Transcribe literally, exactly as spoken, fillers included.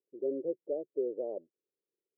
گندھک کا تیزاب